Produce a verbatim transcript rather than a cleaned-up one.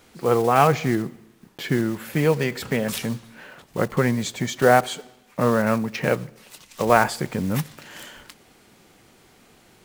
that allows you to feel the expansion by putting these two straps around, which have elastic in them.